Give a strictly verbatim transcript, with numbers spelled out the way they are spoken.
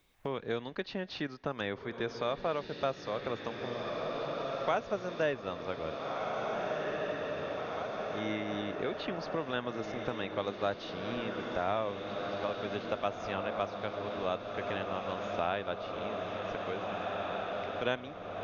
Pô, eu nunca tinha tido também. Eu fui ter só a farofa e paçoca, elas estão com quase fazendo dez anos agora. E eu tinha uns problemas assim também, com elas latindo e tal. Aquela coisa de estar passeando e passa o cachorro do lado, fica querendo avançar e latindo, essa coisa. Pra mim,